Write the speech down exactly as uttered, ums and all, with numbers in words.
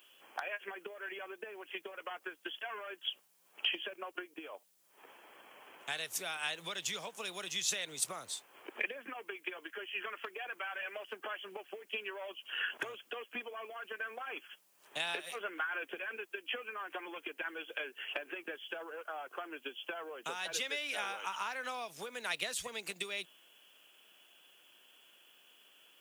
I asked my daughter the other day what she thought about this, the steroids. She said no big deal. And if uh, what did you? Hopefully, what did you say in response? It is no big deal because she's going to forget about it. And most impressionable fourteen-year-olds, those those people are larger than life. Uh, it doesn't matter to them. The, the children aren't going to look at them as, as and think that steroid, uh, Clemens did steroids. Uh, Jimmy, steroids. Uh, I don't know if women. I guess women can do age.